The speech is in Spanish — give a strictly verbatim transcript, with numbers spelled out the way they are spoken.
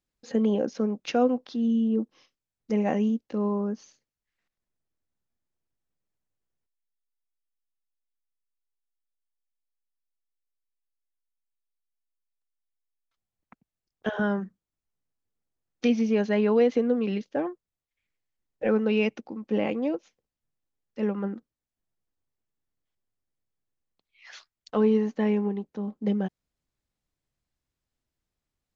sonidos son chunky, delgaditos. Ajá. Sí, sí, sí, o sea, yo voy haciendo mi lista, pero cuando llegue tu cumpleaños, te lo mando. Oye, eso está bien bonito, demasiado.